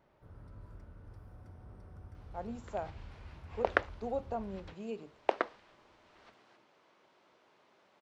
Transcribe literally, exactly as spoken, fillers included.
Алиса, хоть кто-то мне верит.